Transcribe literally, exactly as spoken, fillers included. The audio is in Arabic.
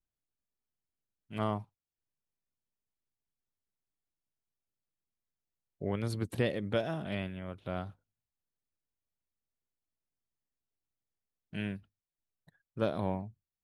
اه. وناس بتراقب بقى يعني ولا؟ امم. لا هو